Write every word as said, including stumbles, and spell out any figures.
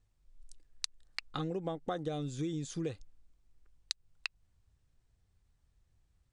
Anglo bang panjang zui sule.